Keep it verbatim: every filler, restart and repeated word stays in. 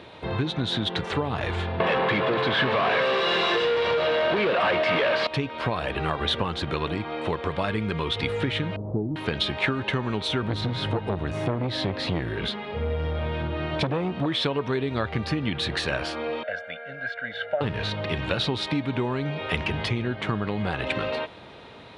Businesses to thrive and people to survive. We at I T S take pride in our responsibility for providing the most efficient, safe, and secure terminal services for over thirty-six years. Today, we're celebrating our continued success as the industry's finest in vessel stevedoring and container terminal management.